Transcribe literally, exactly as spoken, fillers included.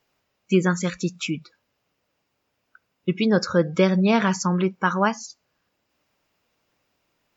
des incertitudes. Depuis notre dernière assemblée de paroisse,